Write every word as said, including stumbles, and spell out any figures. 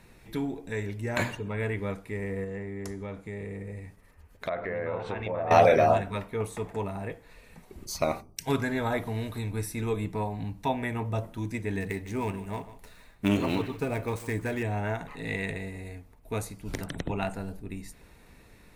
Tu eh, il ghiaccio, magari qualche, qualche Qualche anima- orso animale polare polare, là. qualche orso polare, Sa. o te ne vai comunque in questi luoghi po- un po' meno battuti delle regioni, no? Purtroppo Mhm. tutta la costa italiana è quasi tutta popolata da turisti.